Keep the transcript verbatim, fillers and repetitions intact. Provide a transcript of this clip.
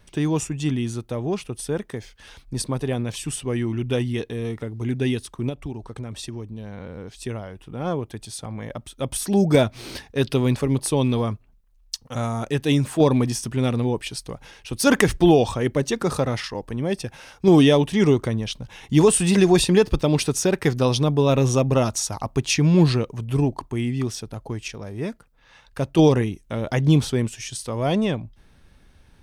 что его судили из-за того, что церковь, несмотря на всю свою людое, э, как бы людоедскую натуру, как нам сегодня втирают, да, вот эти самые об, обслуга этого информационного, э, это информа дисциплинарного общества, что церковь плохо, ипотека хорошо, понимаете? Ну, я утрирую, конечно. Его судили восемь лет, потому что церковь должна была разобраться, а почему же вдруг появился такой человек, который э, одним своим существованием